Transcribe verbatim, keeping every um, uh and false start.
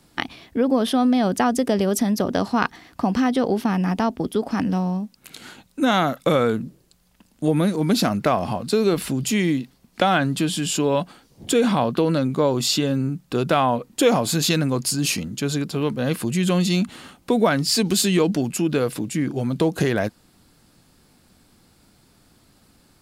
如果说没有照这个流程走的话，恐怕就无法拿到补助款咯。那呃，我们我们想到哈，这个辅具当然就是说最好都能够先得到，最好是先能够咨询，就是他说本来辅具中心不管是不是有补助的辅具，我们都可以来